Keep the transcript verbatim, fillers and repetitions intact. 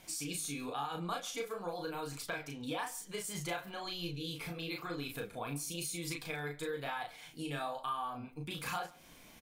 Sisu, a uh, much different role than I was expecting. Yes, this is definitely the comedic relief at points. Sisu's a character that, you know, um, because